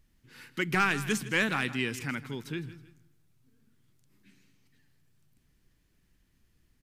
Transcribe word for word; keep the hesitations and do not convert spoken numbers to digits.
But guys, this bed idea is kind of cool too.